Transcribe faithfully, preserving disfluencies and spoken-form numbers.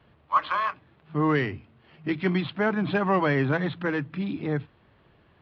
What's that? Oui. It can be spelled in several ways. I spell it P F